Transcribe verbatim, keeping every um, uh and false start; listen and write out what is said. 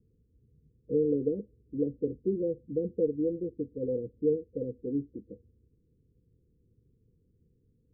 En la edad, las tortugas van perdiendo su coloración característica.